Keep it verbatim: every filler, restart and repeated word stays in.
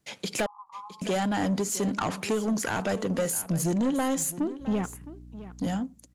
Ich glaube, ich gerne ein bisschen Aufklärungsarbeit im besten Sinne leisten. Ja. Ja.